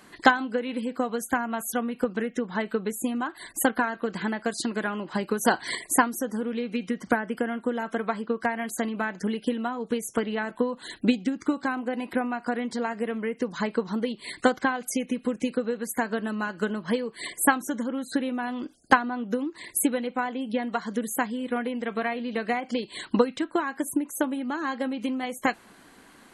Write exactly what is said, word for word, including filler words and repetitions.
काम गरिरहेको अवस्थामा श्रमिकको मृत्यु भएको विषयमा सरकारको ध्यानाकर्षण गराउनु भएको छ। सांसदहरूले विद्युत प्राधिकरणको लापरवाहीको कारण शनिबार धुलिखेलमा उपेश परियारको विद्युतको काम गर्ने क्रममा करेन्ट लागेर मृत्यु भएको भन्दै तत्काल क्षतिपूर्तिको व्यवस्था गर्न माग गर्नुभयो। सांसदहरू सूर्यमान तामाङदुङ, शिव नेपाली, ज्ञान बहादुर शाही, रणेन्द्र बराइली लगायतले बैठकको आकस्मिक समयमा आगामी दिनमा यस्ता